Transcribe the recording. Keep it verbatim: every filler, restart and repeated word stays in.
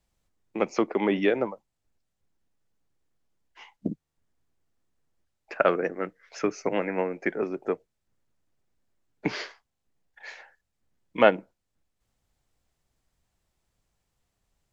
Mas sou que uma hiena, mano. Tá bem, mano. Sou só um animal mentiroso, então. Mano,